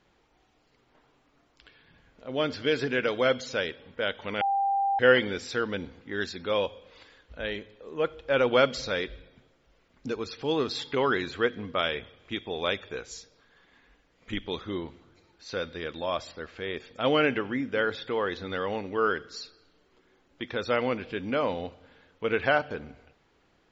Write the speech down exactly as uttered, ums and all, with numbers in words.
I once visited a website back when I was preparing this sermon years ago. I looked at a website that was full of stories written by people like this, people who said they had lost their faith. I wanted to read their stories in their own words because I wanted to know what had happened